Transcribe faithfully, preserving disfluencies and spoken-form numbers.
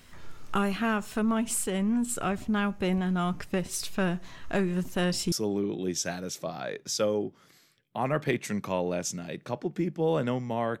I have, for my sins. I've now been an archivist for over thirty. Absolutely satisfied. So on our patron call last night, a couple people, I know Mark